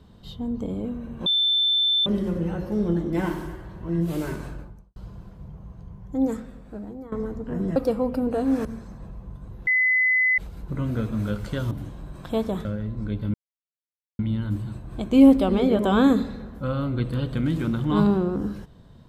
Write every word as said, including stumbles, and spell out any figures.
Shandev. 오늘은 왜 공부했냐? 오늘 전화. Nhà, ở nhà mà tôi. Có chị hô kêu đến nhà. Rong gak gak kia. Kia chả? Rồi người chồng mía làm sao? Ai tiêu cho mấy giờ đó? Ờ, người chồng cho mấy giờ đó không?